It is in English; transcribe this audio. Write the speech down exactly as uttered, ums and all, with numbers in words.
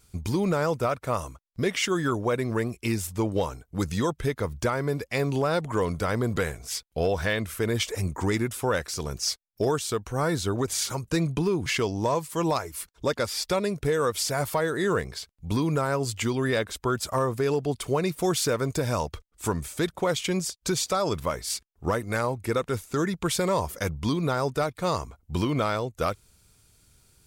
Blue Nile dot com. Make sure your wedding ring is the one with your pick of diamond and lab-grown diamond bands, all hand-finished and graded for excellence. Or surprise her with something blue she'll love for life, like a stunning pair of sapphire earrings. Blue Nile's jewelry experts are available twenty-four seven to help, from fit questions to style advice. Right now, get up to thirty percent off at Blue Nile dot com. Blue Nile dot com.